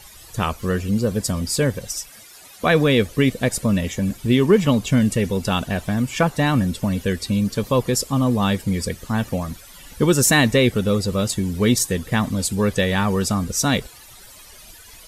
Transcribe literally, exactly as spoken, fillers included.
top versions of its own service. By way of brief explanation, the original Turntable dot f m shut down in twenty thirteen to focus on a live music platform. It was a sad day for those of us who wasted countless workday hours on the site.